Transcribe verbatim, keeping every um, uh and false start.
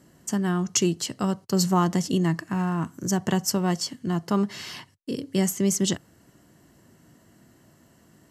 sa naučiť to zvládať inak a zapracovať na tom. Ja si myslím, že